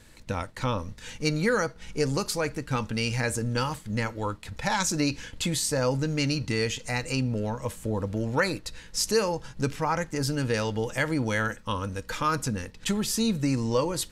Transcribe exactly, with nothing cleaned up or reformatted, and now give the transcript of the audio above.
dot com. In Europe, it looks like the company has enough network capacity to sell the mini dish at a more affordable rate. Still, the product isn't available everywhere on the continent. To receive the lowest